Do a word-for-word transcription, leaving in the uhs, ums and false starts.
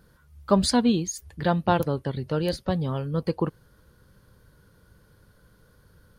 Com s'ha vist, gran part del territori espanyol no té corporacions.